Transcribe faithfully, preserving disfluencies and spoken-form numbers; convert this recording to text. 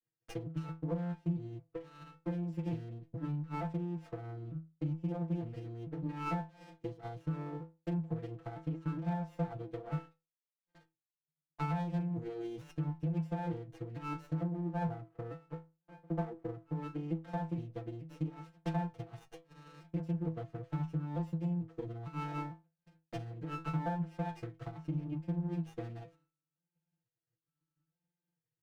Manufactured coffee, and you can reach the next